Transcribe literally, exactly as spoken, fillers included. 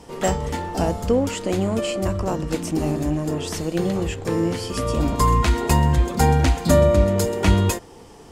Это то, что не очень накладывается, наверное, на нашу современную школьную систему.